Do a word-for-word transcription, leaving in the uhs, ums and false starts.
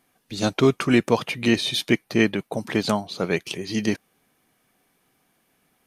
Bientôt tous les Portugais suspectés de complaisance avec les idées